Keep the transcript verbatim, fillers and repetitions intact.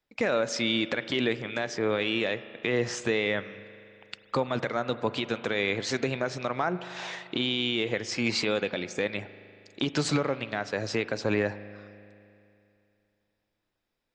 He quedado así tranquilo en gimnasio ahí, ahí, este, como alternando un poquito entre ejercicio de gimnasio normal y ejercicio de calistenia. ¿Y tú solo running haces así de casualidad?